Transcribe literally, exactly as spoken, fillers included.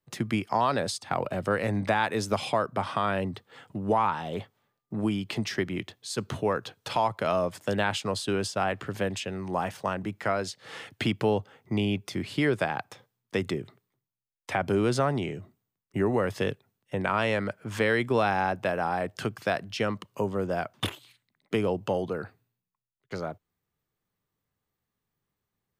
to be honest, however, and that is the heart behind why we contribute, support, talk of the National Suicide Prevention Lifeline, because people need to hear that. They do. Taboo is on you. You're worth it. And I am very glad that I took that jump over that big old boulder, because I